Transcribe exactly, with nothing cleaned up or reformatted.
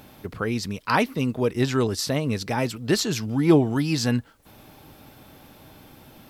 to praise me. I think what Israel is saying is, guys, this is real reason